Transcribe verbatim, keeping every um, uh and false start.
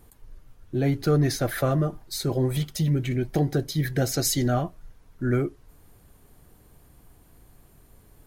Layton et sa femme seront victimes d'une tentative d'assassinat le.